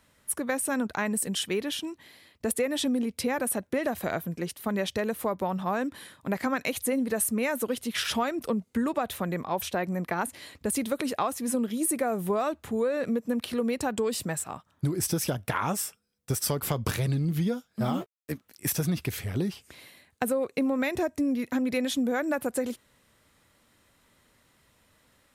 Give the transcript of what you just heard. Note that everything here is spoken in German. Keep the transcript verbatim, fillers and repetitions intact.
Gewässern und eines in schwedischen. Das dänische Militär, das hat Bilder veröffentlicht von der Stelle vor Bornholm und da kann man echt sehen, wie das Meer so richtig schäumt und blubbert von dem aufsteigenden Gas. Das sieht wirklich aus wie so ein riesiger Whirlpool mit einem Kilometer Durchmesser. Nun ist das ja Gas, das Zeug verbrennen wir, ja? Mhm. Ist das nicht gefährlich? Also im Moment hatten die, haben die dänischen Behörden da tatsächlich